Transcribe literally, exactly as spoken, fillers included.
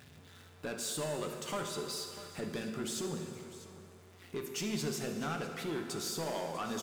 that Saul of Tarsus had been pursuing. If Jesus had not appeared to Saul on his